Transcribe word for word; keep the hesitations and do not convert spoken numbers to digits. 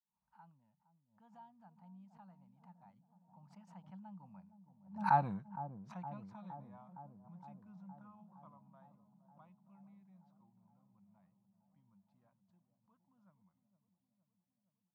गोजान जानथायनि सालायनायनि थाखाय गंसे साइकेल नांगौमोन आरो साइकेल सालायनाया मोनसे गोजोनथाव खालामनाय बाइकफोरनि रेन्जखौ नुनो मोननाय बिमोनथिया जोबोद मोजांमोन।